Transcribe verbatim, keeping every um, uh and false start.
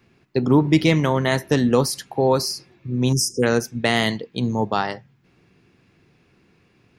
The group became known as the Lost Cause Minstrels Band in Mobile.